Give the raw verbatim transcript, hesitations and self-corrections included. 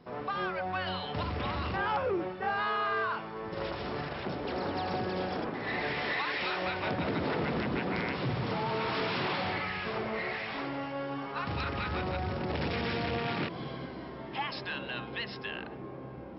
Fire at will! No! Stop! Hasta la vista.